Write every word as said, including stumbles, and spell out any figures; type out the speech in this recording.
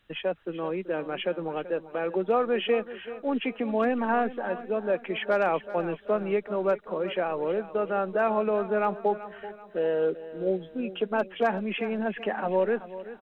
نشست نهایی در مشهد مقدس برگزار بشه. اون چی که مهم هست، عزیزان در کشور افغانستان یک نوبت کاهش عوارض دادن. در حال حاضر هم خب موضوعی که مطرح میشه این هست که عوارض